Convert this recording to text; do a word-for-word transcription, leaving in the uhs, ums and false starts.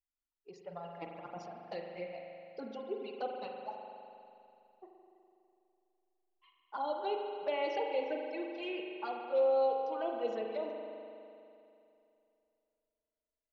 इस्तेमाल करना पसंद करते हैं। तो जो भी मेकअप करता है, अब मैं मैं ऐसा कह सकती हूँ कि अब थोड़ा नजरिया